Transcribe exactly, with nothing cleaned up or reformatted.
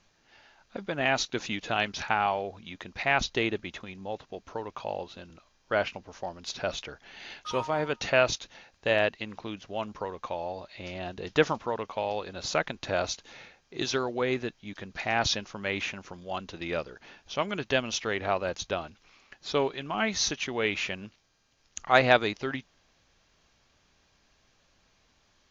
I've been asked a few times how you can pass data between multiple protocols in Rational Performance Tester. So if I have a test that includes one protocol and a different protocol in a second test, is there a way that you can pass information from one to the other? So I'm going to demonstrate how that's done. So in my situation, I have a thirty